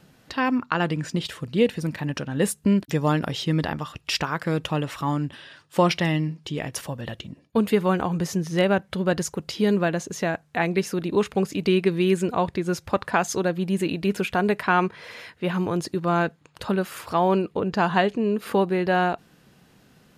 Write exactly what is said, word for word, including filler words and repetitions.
haben, allerdings nicht fundiert. Wir sind keine Journalisten. Wir wollen euch hiermit einfach starke, tolle Frauen vorstellen, die als Vorbilder dienen. Und wir wollen auch ein bisschen selber drüber diskutieren, weil das ist ja eigentlich so die Ursprungsidee gewesen, auch dieses Podcasts oder wie diese Idee zustande kam. Wir haben uns über tolle Frauen unterhalten, Vorbilder